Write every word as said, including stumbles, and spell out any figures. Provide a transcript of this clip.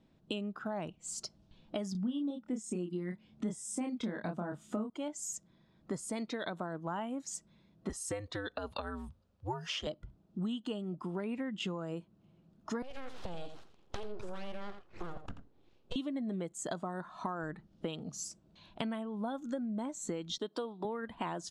in Christ. As we make the Savior the center of our focus, the center of our lives, the center of our worship, we gain greater joy, greater faith, and greater hope, even in the midst of our hard things. And I love the message that the Lord has